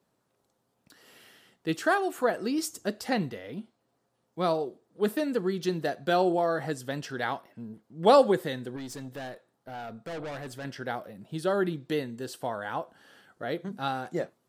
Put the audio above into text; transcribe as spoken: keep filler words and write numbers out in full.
They travel for at least a ten-day, well, within the region that Belwar has ventured out in, well within the reason that uh, Belwar has ventured out in. He's already been this far out, right? Mm-hmm. Uh, yeah.